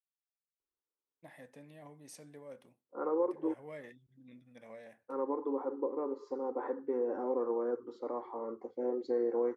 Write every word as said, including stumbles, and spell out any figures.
ناحية تانية هو بيسلي وقته، انا بتبقى برضو هواية يعني من ضمن الهوايات. انا برضو بحب اقرا، بس انا بحب اقرا روايات بصراحة، انت فاهم، زي رواية